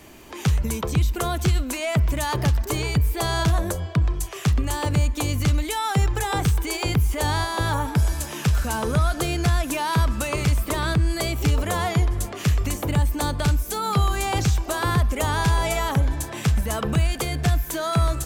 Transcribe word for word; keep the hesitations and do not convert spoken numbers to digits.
Летишь против ветра, как птица, навеки землей проститься. Холодный ноябрь, странный февраль, ты страстно танцуешь под рояль. Забыть